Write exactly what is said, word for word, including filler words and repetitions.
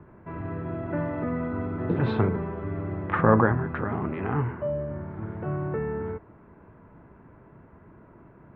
Just some programmer drone, you know?